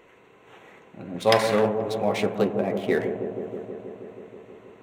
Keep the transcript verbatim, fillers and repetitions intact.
And there's also a small ship plate back here.